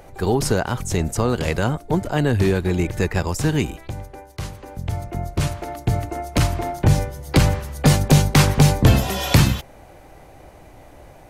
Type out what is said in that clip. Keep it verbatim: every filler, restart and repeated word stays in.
große achtzehn Zoll Räder und eine höher gelegte Karosserie.